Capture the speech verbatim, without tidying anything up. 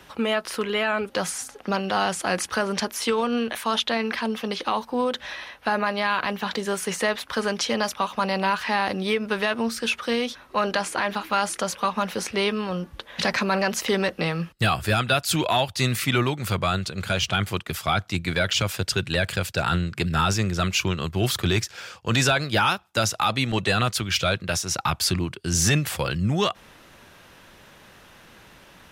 mehr zu lernen. Dass man das als Präsentation vorstellen kann, finde ich auch gut, weil man ja einfach dieses sich selbst präsentieren, das braucht man ja nachher in jedem Bewerbungsgespräch und das ist einfach was, das braucht man fürs Leben und da kann man ganz viel mitnehmen. Ja, wir haben dazu auch den Philologenverband im Kreis Steinfurt gefragt. Die Gewerkschaft vertritt Lehrkräfte an Gymnasien, Gesamtschulen und Berufskollegs und die sagen, ja, das Abi moderner zu gestalten, das ist absolut sinnvoll. Nur